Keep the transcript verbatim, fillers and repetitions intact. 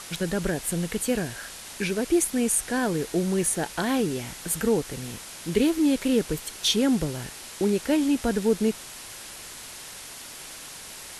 Можно добраться на катерах. Живописные скалы у мыса Айя с гротами, древняя крепость Чембала, уникальный подводный